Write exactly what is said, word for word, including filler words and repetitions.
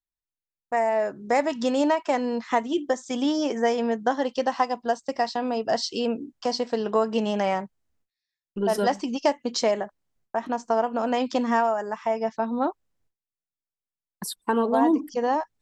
فباب الجنينة كان حديد، بس ليه زي من الظهر كده حاجة بلاستيك عشان ما يبقاش ايه كاشف اللي جوه الجنينة يعني. بالظبط. فالبلاستيك دي كانت متشالة، فاحنا استغربنا قلنا يمكن هوا ولا حاجة، فاهمة. سبحان الله، وبعد ممكن. كده